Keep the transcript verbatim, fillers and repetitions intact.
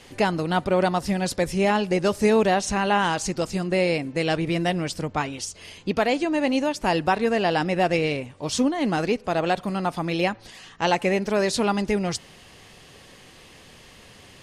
Dedicando una programación especial de doce horas a la situación de, de la vivienda en nuestro país. Y para ello me he venido hasta el barrio de la Alameda de Osuna, en Madrid, para hablar con una familia a la que dentro de solamente unos